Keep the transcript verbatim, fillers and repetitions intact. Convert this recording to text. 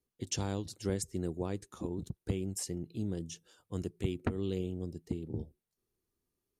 A child dressed in a white coat paints an image on the paper laying on the table.